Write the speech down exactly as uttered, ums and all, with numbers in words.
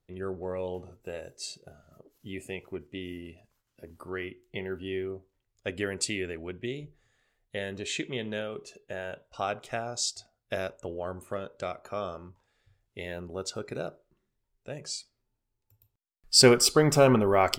in your world that uh, you think would be a great interview. I guarantee you they would be. And just shoot me a note at podcast at the warm front dot com and let's hook it up. Thanks. So it's springtime in the Rockies.